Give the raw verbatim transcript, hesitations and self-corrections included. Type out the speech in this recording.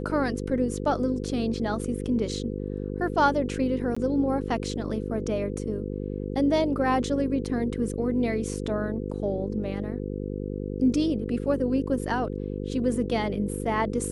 occurrence produced but little change in Elsie's condition. Her father treated her a little more affectionately for a day or two, and then gradually returned to his ordinary stern, cold manner. Indeed, before the week was out, she was again in sad distress.